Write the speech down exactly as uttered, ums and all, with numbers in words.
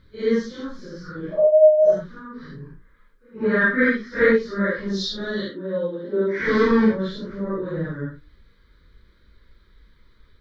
It is just as good as a fountain, giving it a free space where it can spread at will with no training or support whatever.